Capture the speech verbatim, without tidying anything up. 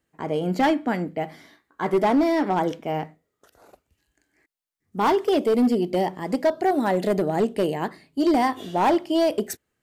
அதை என்ஜாய் பண்ணிட்டு அதுதானே வாழ்க்கை. வாழ்க்கையை தெரிஞ்சுக்கிட்டு அதுக்கப்புறம் வாழ்றது வாழ்க்கையா, இல்லை வாழ்க்கையை எக்ஸ்